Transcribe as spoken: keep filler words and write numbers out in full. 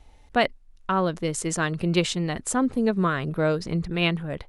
But all of this is on condition that something of mine grows into manhood.